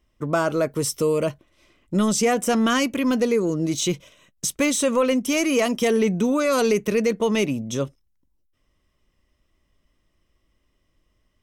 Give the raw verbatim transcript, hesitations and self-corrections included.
rubarla a quest'ora. Non si alza mai prima delle undici, spesso e volentieri anche alle due o alle tre del pomeriggio.